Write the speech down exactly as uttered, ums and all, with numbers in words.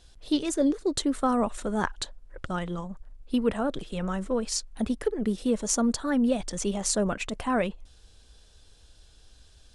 "He is a little too far off for that," replied Long. "He would hardly hear my voice, and he couldn't be here for some time yet as he has so much to carry."